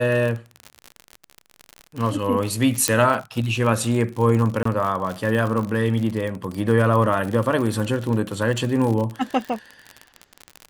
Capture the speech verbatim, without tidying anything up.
non lo so, in Svizzera, chi diceva sì e poi non prenotava, chi aveva problemi di tempo, chi doveva lavorare, chi doveva fare questo, a un certo punto ho detto, sai che c'è di nuovo?